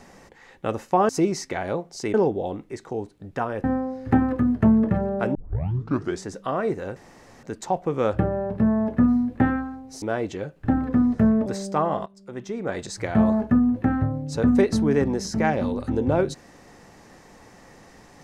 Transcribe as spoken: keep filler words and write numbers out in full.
Now the final C scale, C middle one, is called diatonic. And this is either the top of a C major, the start of a G major scale. So it fits within the scale, and the notes